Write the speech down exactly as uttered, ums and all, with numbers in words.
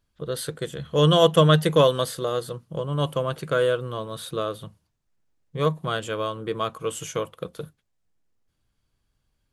Bu da sıkıcı. Onu otomatik olması lazım. Onun otomatik ayarının olması lazım. Yok mu acaba onun bir makrosu shortcut'ı?